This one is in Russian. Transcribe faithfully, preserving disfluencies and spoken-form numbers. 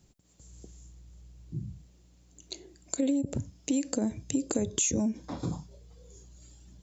клип пика пикачу